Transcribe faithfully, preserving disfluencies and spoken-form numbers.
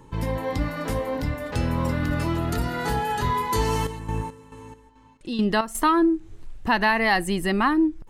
این داستان پدر عزیز من